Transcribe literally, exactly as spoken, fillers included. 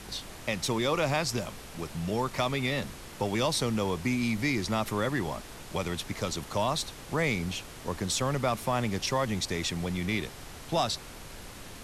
And Toyota has them, with more coming in. But we also know a B E V is not for everyone, whether it's because of cost, range, or concern about finding a charging station when you need it. Plus,